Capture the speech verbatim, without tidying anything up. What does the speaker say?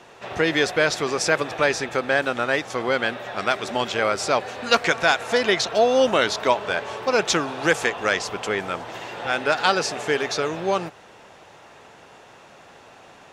Previous best was a seventh placing for men and an eighth for women, and that was Mongeau herself. Look at that, Felix almost got there. What a terrific race between them. And uh, Allyson Felix are one.